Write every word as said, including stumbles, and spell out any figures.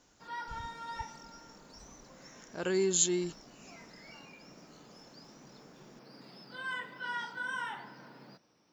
рыжий